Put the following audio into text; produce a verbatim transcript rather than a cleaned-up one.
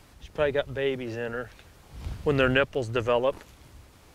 She's probably got babies in her when their nipples develop.